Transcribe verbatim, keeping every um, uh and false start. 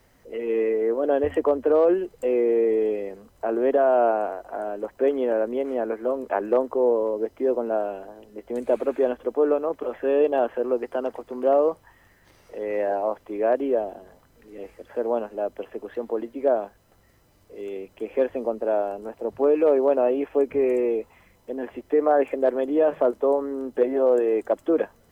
Eh, bueno, en ese control, eh, al ver a, a los Peñi, a la Mien y a los lon, al lonco vestido con la vestimenta propia de nuestro pueblo, ¿no? Proceden a hacer lo que están acostumbrados, eh, a hostigar y a, y a ejercer, bueno, la persecución política eh, que ejercen contra nuestro pueblo. Y bueno, ahí fue que en el sistema de gendarmería saltó un pedido de captura.